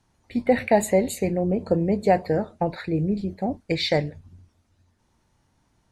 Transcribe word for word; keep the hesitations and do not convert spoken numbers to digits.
Peter Cassels est nommé comme médiateur entre les militants et Shell.